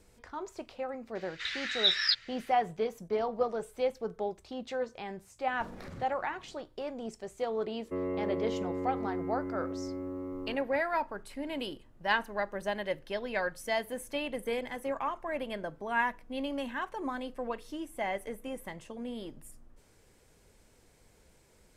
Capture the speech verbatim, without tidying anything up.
When it comes to caring for their teachers, he says this bill will assist with both teachers and staff that are actually in these facilities and additional frontline workers. In a rare opportunity, that's what Representative Gilliard says the state is in, as they're operating in the black, meaning they have the money for what he says is the essential needs.